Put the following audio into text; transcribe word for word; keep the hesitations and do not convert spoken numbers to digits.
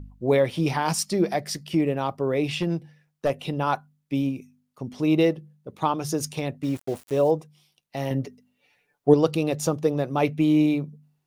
where he has to execute an operation that cannot be completed. The promises can't be fulfilled. And we're looking at something that might be